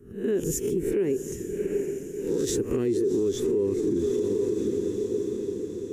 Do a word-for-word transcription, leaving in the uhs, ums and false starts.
That was Keith Wright. What a surprise it was for